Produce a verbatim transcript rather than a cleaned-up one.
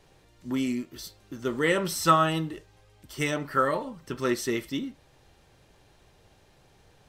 we the Rams signed Cam Curl to play safety.